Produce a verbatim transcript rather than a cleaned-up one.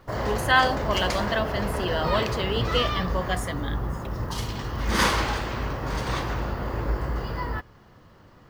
Expulsados por la contraofensiva bolchevique en pocas semanas.